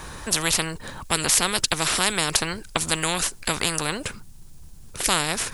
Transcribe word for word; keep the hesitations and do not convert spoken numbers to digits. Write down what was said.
is written on the summit of a high mountain of the north of England. five.